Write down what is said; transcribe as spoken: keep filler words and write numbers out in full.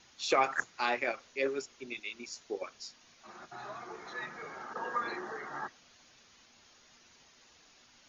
shots I have ever seen in any sport.